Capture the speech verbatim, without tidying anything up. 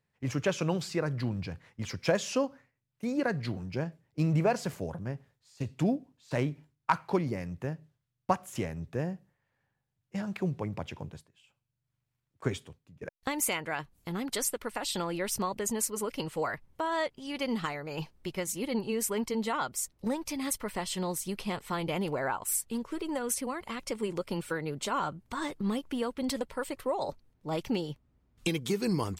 Il successo non si raggiunge, il successo ti raggiunge in diverse forme se tu sei accogliente, paziente e anche un po' in pace con te stesso. Questo ti direi. I'm Sandra, and I'm just the professional your small business was looking for. But you didn't hire me because you didn't use LinkedIn Jobs. LinkedIn has professionals you can't find anywhere else, including those who aren't actively looking for a new job, but might be open to the perfect role, like me. In a given month,